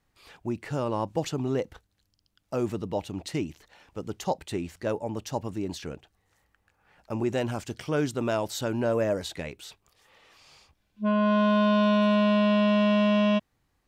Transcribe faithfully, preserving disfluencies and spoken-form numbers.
We curl our bottom lip over the bottom teeth, but the top teeth go on the top of the instrument. And we then have to close the mouth so no air escapes.